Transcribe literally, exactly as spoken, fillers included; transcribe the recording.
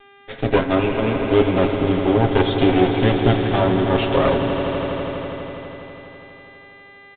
Der Handlung würden das Niveau der Stereotype kaum übersteigen.